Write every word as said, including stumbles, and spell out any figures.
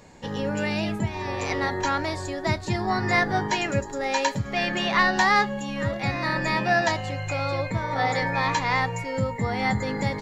Erase, and I promise you that you will never be replaced. Baby, I love you, and I'll never let you go. But if I have to, boy, I think that